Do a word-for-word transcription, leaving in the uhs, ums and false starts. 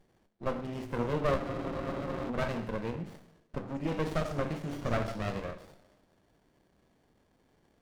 L'administrador va murmurar entre dents que podia deixar els mateixos cavalls negres.